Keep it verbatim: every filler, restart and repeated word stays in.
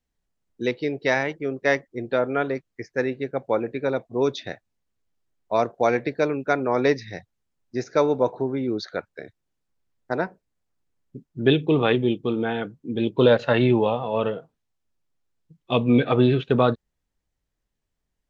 लेकिन क्या है कि उनका एक इंटरनल एक इस तरीके का पॉलिटिकल अप्रोच है और पॉलिटिकल उनका नॉलेज है जिसका वो बखूबी यूज करते हैं, है ना। बिल्कुल भाई बिल्कुल, मैं बिल्कुल ऐसा ही हुआ। और अब अभी उसके बाद